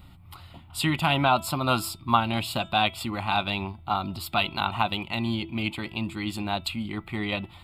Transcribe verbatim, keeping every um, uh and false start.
So you're talking about some of those minor setbacks you were having, um, despite not having any major injuries in that two-year period.